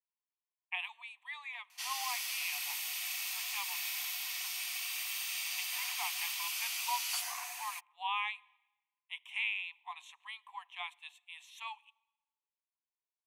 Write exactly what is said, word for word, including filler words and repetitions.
and who we really have no idea for several years. And think about that, folks. That's the most important part of why a cave on a Supreme Court justice is so